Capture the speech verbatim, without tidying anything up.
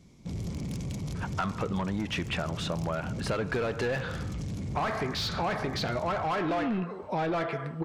and put them on a YouTube channel somewhere. Is that a good idea? I think so. I think so. I, I like mm. I like